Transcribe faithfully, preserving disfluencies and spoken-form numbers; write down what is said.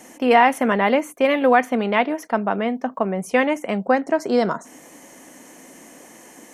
actividades semanales tienen lugar seminarios, campamentos, convenciones, encuentros y demás.